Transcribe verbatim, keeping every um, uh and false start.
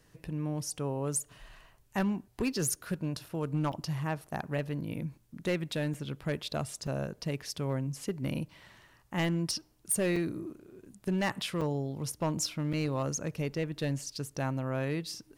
open more stores. And we just couldn't afford not to have that revenue. David Jones had approached us to take a store in Sydney. And so the natural response from me was, okay, David Jones is just down the road.